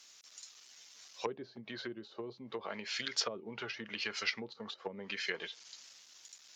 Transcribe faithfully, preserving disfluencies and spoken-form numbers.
Heute sind diese Ressourcen durch eine Vielzahl unterschiedlicher Verschmutzungsformen gefährdet.